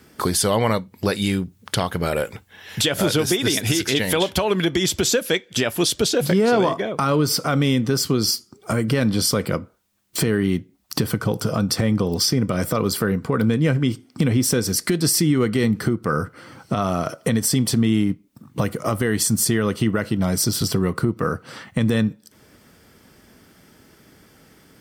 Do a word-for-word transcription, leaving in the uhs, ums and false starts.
So I want to let you talk about it. Jeff was uh, this, obedient. This, this he, Philip told him to be specific. Jeff was specific. Yeah, so well, there you go. I was, I mean, this was, again, just like a very difficult to untangle scene, but I thought it was very important. And then, you know, he, you know, he says, it's good to see you again, Cooper. Uh, and it seemed to me like a very sincere, like he recognized this was the real Cooper. And then